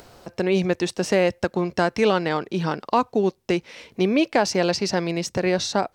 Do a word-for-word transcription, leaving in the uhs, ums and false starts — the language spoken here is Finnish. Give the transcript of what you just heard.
herättänyt ihmetystä se, että kun tämä tilanne on ihan akuutti, niin mikä siellä sisäministeriössä